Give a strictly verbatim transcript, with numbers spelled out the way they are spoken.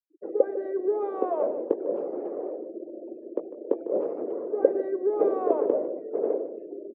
Friday Rock! Friday Rock!